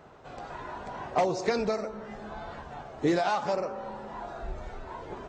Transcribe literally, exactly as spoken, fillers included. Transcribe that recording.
أو اسكندر إلى آخر